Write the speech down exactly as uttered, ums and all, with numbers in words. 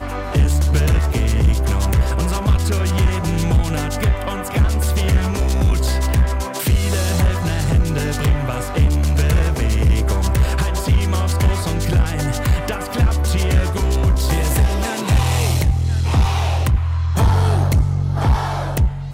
ist Begegnung. Unser Motto jeden Monat gibt uns ganz viel Mut. Viele helfende Hände bringen was in Bewegung. Ein Team aus groß und klein, das klappt hier gut. Wir singen hey, ho, ho.